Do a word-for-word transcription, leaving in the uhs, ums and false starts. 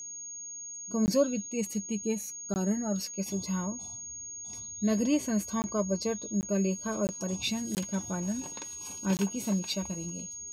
कमजोर वित्तीय स्थिति के कारण और उसके सुझाव, नगरीय संस्थाओं का बजट, उनका लेखा और परीक्षण, लेखा पालन आदि की समीक्षा करेंगे।